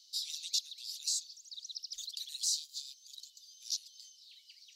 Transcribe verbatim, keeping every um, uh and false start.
z jehličnatých lesů, protkané sítí potoků a řek.